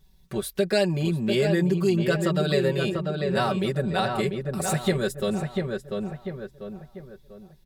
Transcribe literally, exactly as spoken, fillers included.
పుస్తకాన్ని నేనెందుకు ఇంకా చదవలేదని నా మీద నాకే అసహ్యం వేస్తోంది.